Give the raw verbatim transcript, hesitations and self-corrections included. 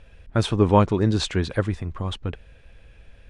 As for the vital industries, everything prospered.